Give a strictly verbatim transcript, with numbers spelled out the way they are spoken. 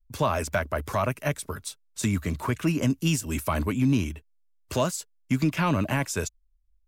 Supplies backed by product experts, so you can quickly and easily find what you need. Plus, you can count on access